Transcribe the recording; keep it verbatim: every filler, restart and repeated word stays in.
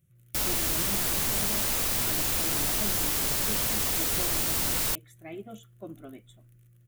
extraídos con provecho.